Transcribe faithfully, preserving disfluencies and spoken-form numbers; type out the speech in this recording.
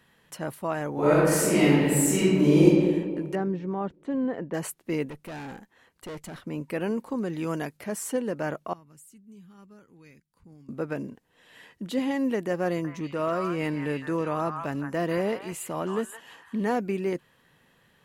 to fireworks in Sydney دمجمارتن دست بید که تی تخمین کرن که میلیون کس لبر آب سیدنی هابر و کوم ببن. جهن لدورن جداین لدورا بندر ای سال نبیلیت